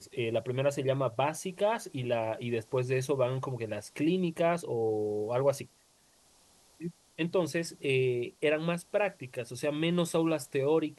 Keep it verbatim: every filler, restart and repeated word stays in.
Eh, la primera se llama básicas y, la, y después de eso van como que las clínicas o algo así. Entonces, eh, eran más prácticas, o sea, menos aulas teóricas